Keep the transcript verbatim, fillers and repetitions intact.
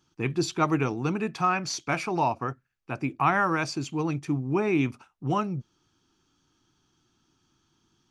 They've discovered a limited-time special offer that the I R S is willing to waive one